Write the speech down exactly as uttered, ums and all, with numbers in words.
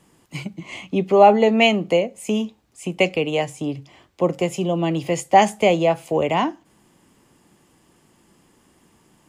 Y probablemente sí, sí te querías ir, porque si lo manifestaste allá afuera,